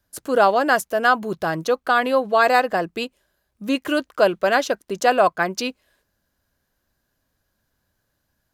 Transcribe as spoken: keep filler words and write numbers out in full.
पुरावो नासतना भुतांच्यो काणयो वाड्यार घालपी विकृत कल्पनाशक्तीच्या लोकांची